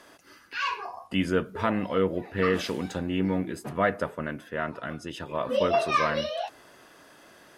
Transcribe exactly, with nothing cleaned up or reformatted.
Diese paneuropäische Unternehmung ist weit davon entfernt, ein sicherer Erfolg zu sein.